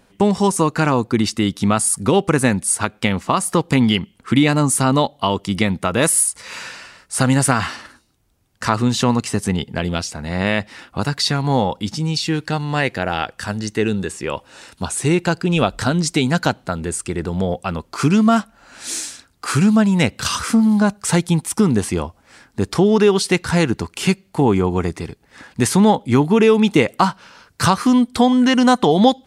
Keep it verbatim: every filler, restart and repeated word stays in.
日本放送からお送りしていきます Go プレゼンツ発見ファーストペンギン、フリーアナウンサーの青木源太です。さあ皆さん、花粉症の季節になりましたね。私はもういち、にしゅうかんまえから感じてるんですよ。まあ正確には感じていなかったんですけれども、あの車車にね、花粉が最近つくんですよ。で、遠出をして帰ると結構汚れてる。で、その汚れを見て、あ、花粉飛んでるなと思っ